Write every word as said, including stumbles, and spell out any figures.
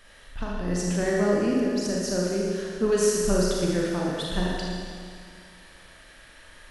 Papa isn't very well either, said Sophie, who was supposed to be her father's pet.